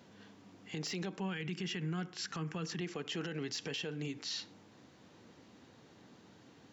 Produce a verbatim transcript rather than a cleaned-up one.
In Singapore, education is not compulsory for children with special needs.